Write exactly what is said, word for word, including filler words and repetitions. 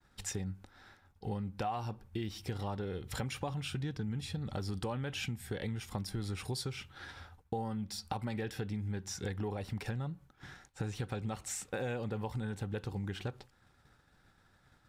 sechzehn. Und da habe ich gerade Fremdsprachen studiert in München, also Dolmetschen für Englisch, Französisch, Russisch und habe mein Geld verdient mit äh, glorreichem Kellnern. Das heißt, ich habe halt nachts äh, und am Wochenende Tablette rumgeschleppt.